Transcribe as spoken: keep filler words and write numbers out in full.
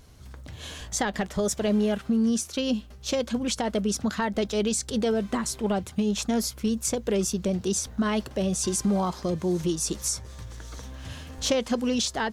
საქართველოს პრემიერ-მინისტრი შეერთებული შტატების მხარდაჭერის კიდევ ერთ დასტურად მიიჩნევს ვიცე-პრეზიდენტის მაიკ პენსის მოახლოებულ ვიზიტს. შეერთებული შტატ